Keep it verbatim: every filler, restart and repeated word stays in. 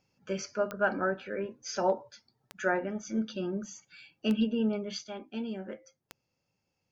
They spoke about Mercury, salt, dragons and kings, and he didn't understand any of it.